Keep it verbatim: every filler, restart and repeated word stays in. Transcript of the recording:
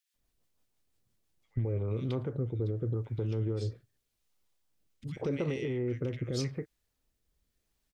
Bueno, no te preocupes, no te preocupes, no llores. Cuéntame, eh, ¿practicaron sexo?